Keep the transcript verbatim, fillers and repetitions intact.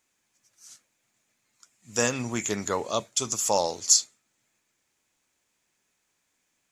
Then we can go up to the falls.